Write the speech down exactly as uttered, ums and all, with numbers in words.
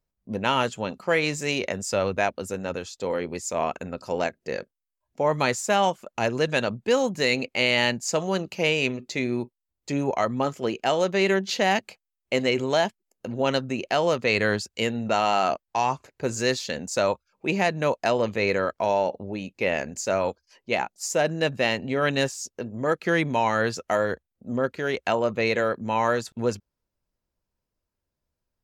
Minaj went crazy, and so that was another story we saw in the collective. For myself, I live in a building, and someone came to do our monthly elevator check, and they left one of the elevators in the off position. So we had no elevator all weekend. So yeah, sudden event, Uranus, Mercury, Mars, our Mercury elevator, Mars was